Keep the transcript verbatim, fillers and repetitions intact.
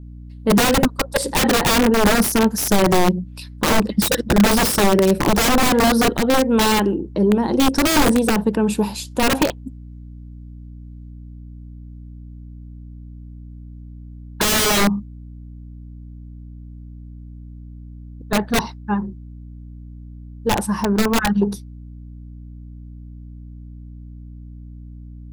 لدرجة مكنتش قادرة أعمل اللي هو السمك الصيادية، فقمت شربت الرز الصيادية، فقمت عاملة الرز الأبيض مع المقلي. طلع لذيذ على فكرة، مش وحش. تعرفي اه ده تحفة. لا صح، برافو عليكي.